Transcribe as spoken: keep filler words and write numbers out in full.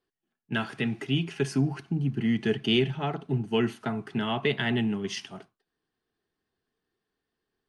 Nach dem Krieg versuchten die Brüder Gerhard und Wolfgang Knabe einen Neustart.